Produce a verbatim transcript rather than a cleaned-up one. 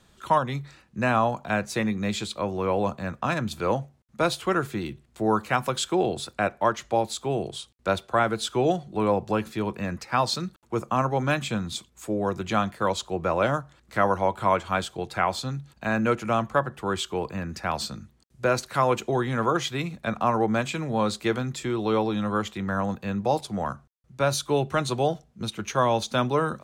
Carney, now at Saint Ignatius of Loyola in Iamsville. Best Twitter feed for Catholic schools at Archbald Schools. Best private school, Loyola Blakefield in Towson, with honorable mentions for the John Carroll School Bel Air, Calvert Hall College High School Towson, and Notre Dame Preparatory School in Towson. Best college or university, an honorable mention was given to Loyola University Maryland in Baltimore. Best school principal, Mister Charles Stembler